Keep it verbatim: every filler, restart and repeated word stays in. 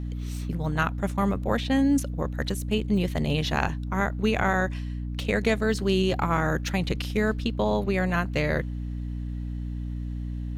you will not perform abortions or participate in euthanasia. Our, we are caregivers. We are trying to cure people. We are not there